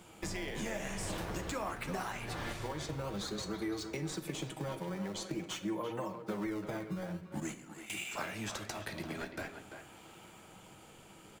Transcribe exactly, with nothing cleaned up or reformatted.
Yes, the Dark Knight. Voice analysis reveals insufficient gravel in your speech. You are not the real Batman. Really? Why are you still talking to me like that?